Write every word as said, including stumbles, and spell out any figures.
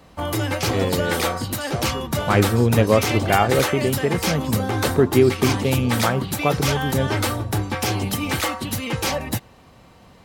É, mas o negócio do carro eu achei bem interessante, mano. É porque o Chile tem mais de quatro mil e duzentos